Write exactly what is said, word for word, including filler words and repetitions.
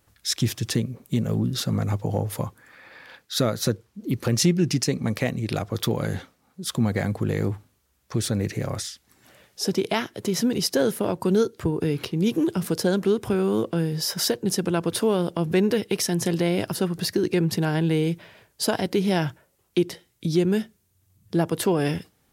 skifte ting ind og ud, som man har behov for. Så, så i princippet, de ting, man kan i et laboratorie, skulle man gerne kunne lave på sådan et her også. Så det er, det er simpelthen i stedet for at gå ned på øh, klinikken og få taget en blodprøve, og øh, så sende det til på laboratoriet og vente x antal dage, og så få besked gennem sin egen læge, så er det her et hjemmelaboratorie,